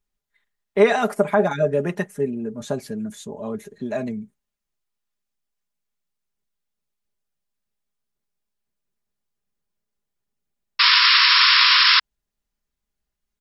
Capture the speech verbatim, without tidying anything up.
ايه اكتر حاجة عجبتك في المسلسل نفسه او ال- الانمي؟